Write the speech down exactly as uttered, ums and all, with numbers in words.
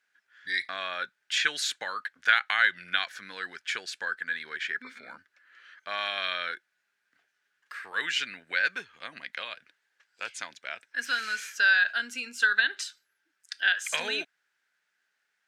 Yeah. Uh, Chill Spark. That I'm not familiar with Chill Spark in any way, shape, or mm-hmm. form. Uh, Corrosion Web. Oh my god, that sounds bad. This one was uh, Unseen Servant. Uh, Sleep. Oh.